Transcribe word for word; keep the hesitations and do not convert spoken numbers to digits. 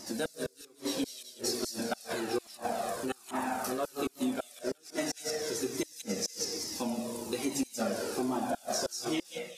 from the hitting side, from my back. So here,